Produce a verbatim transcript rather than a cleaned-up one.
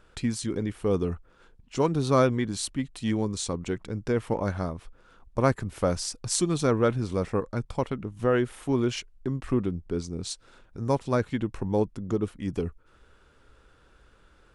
tease you any further. John desired me to speak to you on the subject, and therefore I have. But I confess, as soon as I read his letter, I thought it a very foolish, imprudent business, and not likely to promote the good of either.